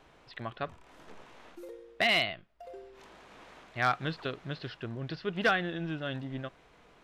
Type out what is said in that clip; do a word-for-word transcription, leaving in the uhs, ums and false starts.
was ich gemacht habe. Bam! Ja, müsste, müsste stimmen. Und es wird wieder eine Insel sein, die wir noch